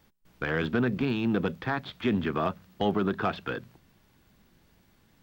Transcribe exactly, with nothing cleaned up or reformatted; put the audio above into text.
There has been a gain of attached gingiva over the cuspid.